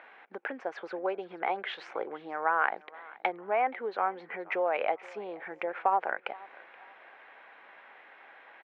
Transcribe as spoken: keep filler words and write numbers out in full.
The princess was awaiting him anxiously when he arrived, and ran to his arms in her joy at seeing her dear father again.